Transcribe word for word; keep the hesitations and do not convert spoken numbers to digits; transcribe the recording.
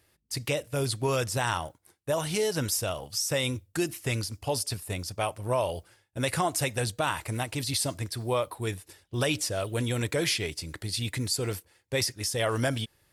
to get those words out. They'll hear themselves saying good things and positive things about the role, and they can't take those back. And that gives you something to work with later when you're negotiating, because you can sort of basically say, I remember you